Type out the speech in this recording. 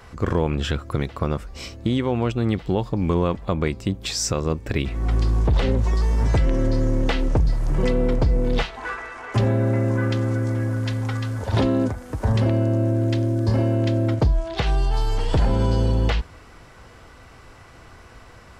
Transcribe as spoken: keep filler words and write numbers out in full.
огромнейших комик-конов. И его можно неплохо было обойти часа за три.